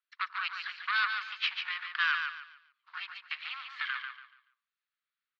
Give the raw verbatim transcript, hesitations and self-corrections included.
Успокоить судьба, высеченная в камне. Быть Винцером